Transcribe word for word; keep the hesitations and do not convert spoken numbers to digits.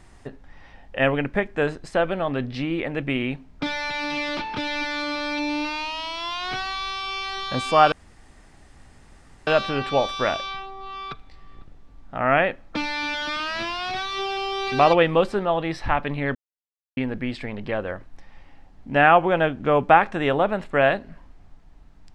And we're going to pick the seven on the G and the B and slide it up to the twelfth fret. Alright? By the way, most of the melodies happen here in the B string together. Now we're going to go back to the eleventh fret,